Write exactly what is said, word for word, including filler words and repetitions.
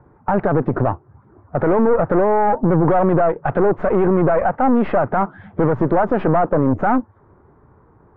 אל תאבד תקווה. אתה לא, אתה לא מבוגר מדי, אתה לא צעיר מדי, אתה מי שאתה, ובסיטואציה שבה אתה נמצא,